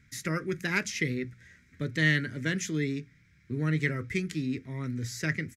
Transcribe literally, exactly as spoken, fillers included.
Start with that shape, but then eventually we want to get our pinky on the second